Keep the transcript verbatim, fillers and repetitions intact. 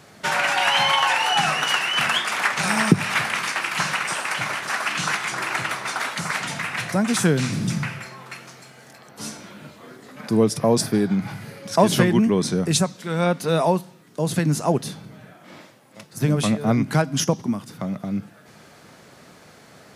Dankeschön. Du wolltest ausfaden. Das geht ausfaden? Schon gut los, ja. Ich habe gehört, äh, aus, ausfaden ist out. Deswegen habe ich äh, einen kalten Stopp gemacht. Fang an.